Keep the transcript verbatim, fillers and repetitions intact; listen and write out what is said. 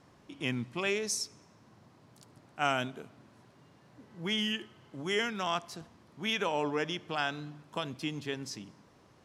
in place, and we we're not we'd already planned contingency.